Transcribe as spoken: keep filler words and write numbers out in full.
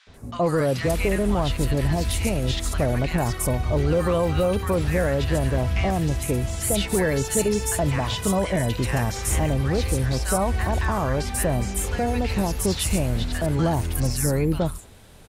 Over a decade in Washington has changed Claire McCaskill. A liberal vote for their agenda, amnesty, sanctuary cities, and national energy tax, and enriching herself at our expense. Claire McCaskill changed and left Missouri behind.